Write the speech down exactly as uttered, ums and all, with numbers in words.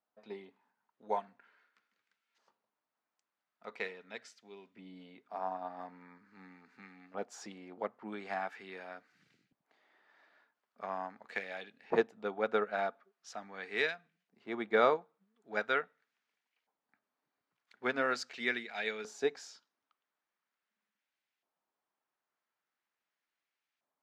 one. Okay, next will be, um, hmm, hmm, let's see, what do we have here? Um, okay, I hit the weather app somewhere here. Here we go, weather. Winner is clearly i O S six.